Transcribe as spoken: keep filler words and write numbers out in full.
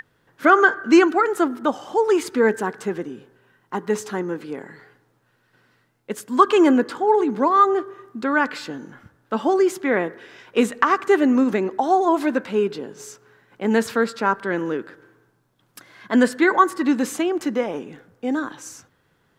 from the importance of the Holy Spirit's activity at this time of year. It's looking in the totally wrong direction. The Holy Spirit is active and moving all over the pages in this first chapter in Luke. And the Spirit wants to do the same today in us.